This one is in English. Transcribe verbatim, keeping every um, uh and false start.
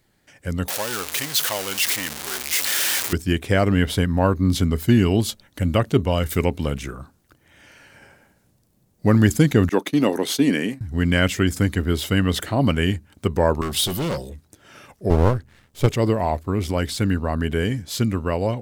and the choir of King's College, Cambridge, with the Academy of Saint Martin's in the Fields, conducted by Philip Ledger. When we think of Gioachino Rossini, we naturally think of his famous comedy, The Barber of Seville, or such other operas like Semiramide, Cinderella,